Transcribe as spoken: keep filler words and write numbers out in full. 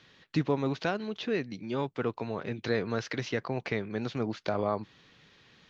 Tipo, me gustaban mucho de niño, pero como entre más crecía, como que menos me gustaban